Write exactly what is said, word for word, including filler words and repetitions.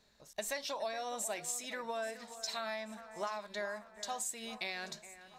Essential oils like cedarwood, thyme, lavender, tulsi, and